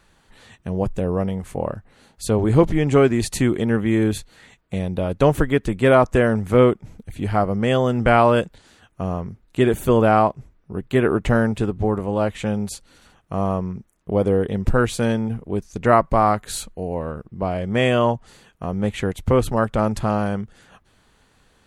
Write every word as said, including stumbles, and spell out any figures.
and what they're running for. So we hope you enjoy these two interviews, and uh, don't forget to get out there and vote. If you have a mail-in ballot, um, get it filled out, get it returned to the Board of Elections, um, whether in person with the drop box or by mail. Um, make sure it's postmarked on time.